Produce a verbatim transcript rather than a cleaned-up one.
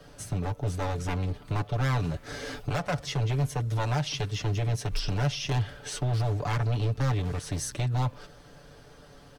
W tym roku zdał egzamin maturalny. W latach tysiąc dziewięćset dwunastym do tysiąc dziewięćset trzynastego służył w armii Imperium Rosyjskiego.